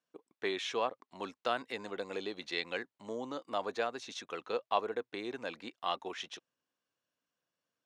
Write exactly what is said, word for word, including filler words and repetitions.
പേഷ്വാർ, മുൽത്താൻ എന്നിവിടങ്ങളിലെ വിജയങ്ങൾ മൂന്ന് നവജാത ശിശുക്കൾക്ക് അവരുടെ പേര് നൽകി ആഘോഷിച്ചു.